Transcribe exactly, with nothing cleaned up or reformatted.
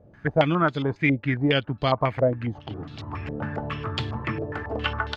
πιθανό να τελεστεί η κηδεία του Πάπα Φραγκίσκου.